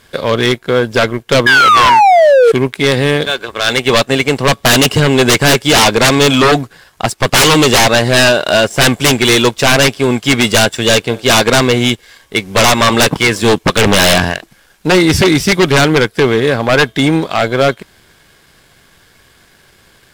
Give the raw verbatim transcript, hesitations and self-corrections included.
और एक जागरूकता अभियान शुरू किए हैं। घबराने की बात नहीं, लेकिन थोड़ा पैनिक है। हमने देखा है कि आगरा में लोग अस्पतालों में जा रहे हैं सैंपलिंग के लिए, लोग चाह रहे हैं कि उनकी भी जांच हो जाए, क्योंकि आगरा में ही एक बड़ा मामला केस जो पकड़ में आया है। नहीं, इसे इसी को ध्यान में रखते हुए हमारे टीम आगरा